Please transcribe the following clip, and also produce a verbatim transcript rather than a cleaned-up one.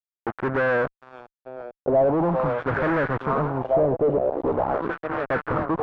وكده العربية ممكن تدخلها عشان أهل الشام كده